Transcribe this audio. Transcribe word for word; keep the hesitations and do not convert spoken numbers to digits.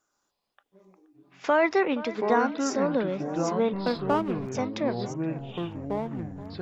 Further into the dance, soloists will perform in the center of the stage.